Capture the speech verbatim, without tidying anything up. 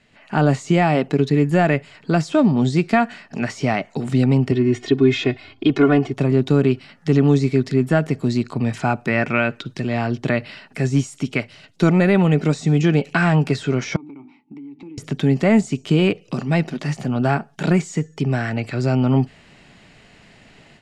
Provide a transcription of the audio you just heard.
alla S I A E per utilizzare la sua musica. La S I A E ovviamente ridistribuisce i proventi tra gli autori delle musiche utilizzate, così come fa per tutte le altre casistiche. Torneremo nei prossimi giorni anche sullo sciopero degli autori statunitensi che ormai protestano da tre settimane, causando non